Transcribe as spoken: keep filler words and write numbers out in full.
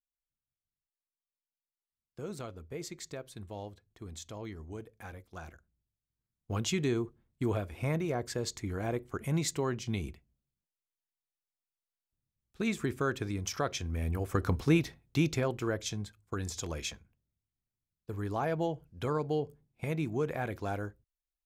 Those are the basic steps involved to install your wood attic ladder. Once you do, you will have handy access to your attic for any storage you need. Please refer to the instruction manual for complete, detailed directions for installation. The reliable, durable, handy wood attic ladder